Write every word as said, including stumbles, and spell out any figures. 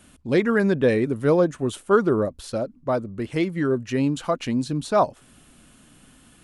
Later in the day, the village was further upset by the behavior of James Hutchings himself.